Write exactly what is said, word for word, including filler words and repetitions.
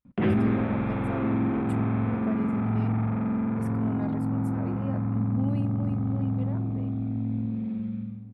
Estoy como pensando mucho. Me parece que es como una responsabilidad muy, muy, muy grande.